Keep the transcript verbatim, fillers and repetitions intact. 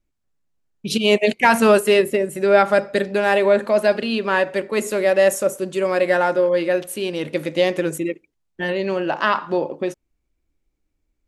Dici, nel caso se, se si doveva far perdonare qualcosa prima, è per questo che adesso a sto giro mi ha regalato i calzini, perché effettivamente non si deve perdonare nulla. Ah, boh, questo